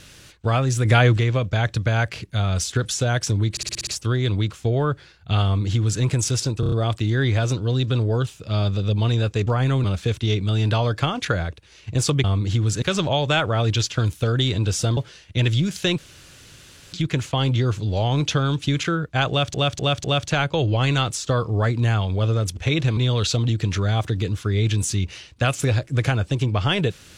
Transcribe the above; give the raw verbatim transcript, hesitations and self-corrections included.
Riley's the guy who gave up back-to-back uh, strip sacks in week three and week four. Um, he was inconsistent throughout the year. He hasn't really been worth uh, the, the money that they Brian owned on a fifty-eight million dollars contract. And so um, he was because of all that, Riley just turned thirty in December. And if you think you can find your long-term future at left, left, left, left tackle, why not start right now? And whether that's paid him, Neil, or somebody you can draft or get in free agency, that's the the kind of thinking behind it.